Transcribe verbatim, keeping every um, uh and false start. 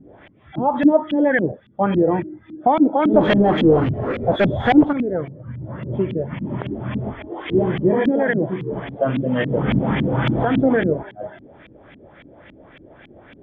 option optional है वो कौन दे रहा हूँ कौन कौन सा फेमस हुआ अच्छा सैमसंग दे रहे हो ठीक है ऑप्शनल ले रहे हो सैमसंग ले रहे हो